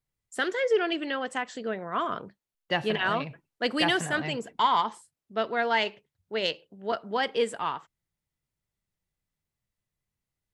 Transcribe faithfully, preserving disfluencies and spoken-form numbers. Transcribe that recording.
sometimes we don't even know what's actually going wrong. Definitely. You know, like we Definitely. know something's off, but we're like, wait, what, what is off?